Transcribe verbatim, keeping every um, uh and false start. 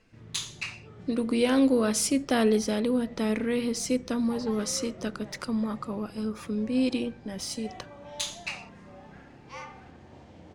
Ndugu yangu wa sita alizaliwa tarehe sita mwezi wa sita katika mwaka wa elfu mbili na sita.